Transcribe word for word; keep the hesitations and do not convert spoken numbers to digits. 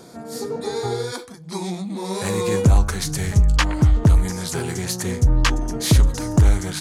Әнеке алкашты, там не ждали гостей.